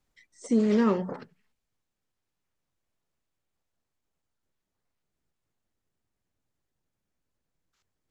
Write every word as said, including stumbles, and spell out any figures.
Sim, não.